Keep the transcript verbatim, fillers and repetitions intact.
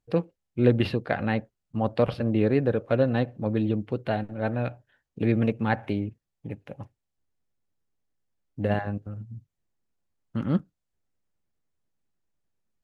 tuh lebih suka naik motor sendiri daripada naik mobil jemputan karena lebih menikmati gitu. Dan mm-mm.